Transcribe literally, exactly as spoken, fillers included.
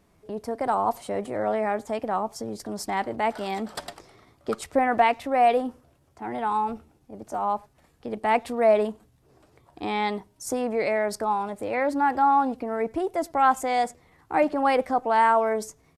You took it off, showed you earlier how to take it off, so you're just going to snap it back in. Get your printer back to ready, turn it on, if it's off, get it back to ready, and see if your error's gone. If the error's not gone, you can repeat this process, or you can wait a couple hours